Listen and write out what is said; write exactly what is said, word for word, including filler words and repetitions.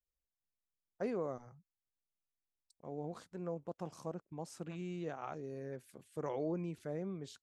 ايوه، هو واخد انه بطل خارق مصري ع- ف- فرعوني، فاهم؟ مش